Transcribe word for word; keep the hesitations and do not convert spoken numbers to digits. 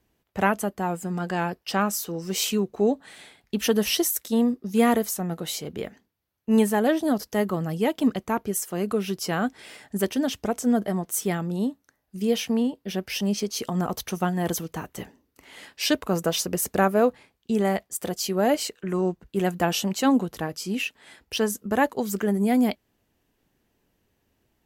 Praca ta wymaga czasu, wysiłku i przede wszystkim wiary w samego siebie. Niezależnie od tego, na jakim etapie swojego życia zaczynasz pracę nad emocjami, wierz mi, że przyniesie Ci ona odczuwalne rezultaty. Szybko zdasz sobie sprawę, ile straciłeś lub ile w dalszym ciągu tracisz przez brak uwzględniania